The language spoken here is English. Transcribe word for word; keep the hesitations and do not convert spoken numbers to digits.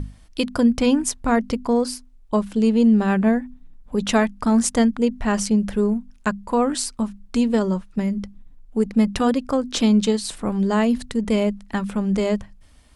It contains particles of living matter which are constantly passing through a course of development with methodical changes from life to death and from death